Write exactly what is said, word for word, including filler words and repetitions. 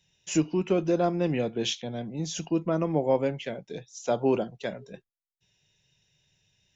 سکوتو دلم نمیاد بشکنم. این سکوت منو مقاوم کرده، صبورم کرده.